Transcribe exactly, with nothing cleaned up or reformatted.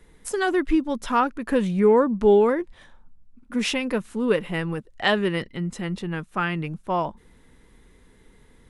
Listen other people talk because you're bored? Grushenka flew at him with evident intention of finding fault.